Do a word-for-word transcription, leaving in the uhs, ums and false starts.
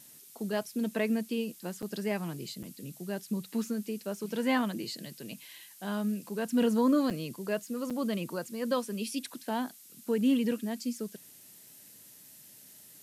Когато сме напрегнати, това се отразява на дишането ни. Когато сме отпуснати, това се отразява на дишането ни. А, когато сме развълнувани, когато сме възбудени, когато сме ядосани, всичко това по един или друг начин се отразява.